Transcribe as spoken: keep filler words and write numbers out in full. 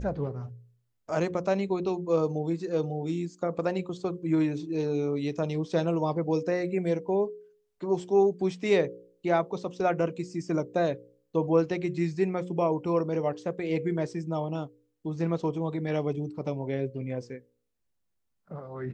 साथ हुआ था? अरे पता नहीं, कोई तो मूवीज मूवीज का पता नहीं कुछ तो यो- ये था न्यूज चैनल, वहां पे बोलता है कि मेरे को, कि उसको पूछती है कि आपको सबसे ज्यादा डर किस चीज से लगता है, तो बोलते हैं कि जिस दिन मैं सुबह उठे और मेरे व्हाट्सएप पे एक भी मैसेज ना हो ना, उस दिन मैं सोचूंगा कि मेरा वजूद खत्म हो गया है इस दुनिया से। हाँ, वही।